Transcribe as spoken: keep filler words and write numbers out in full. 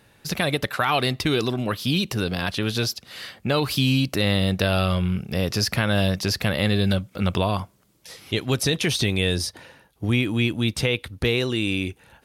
Just to kind of get the crowd into it, a little more heat to the match. It was just no heat, and um, it just kind of just kind of ended in a in a blah. Yeah, what's interesting is we we we take Bayley